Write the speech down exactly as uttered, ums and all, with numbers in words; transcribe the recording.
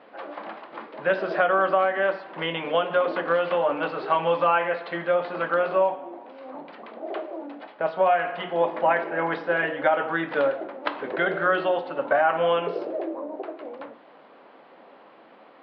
This is heterozygous, meaning one dose of Grizzle, and this is homozygous, two doses of Grizzle. That's why people with flights, they always say you got to breed the, the good Grizzles to the bad ones.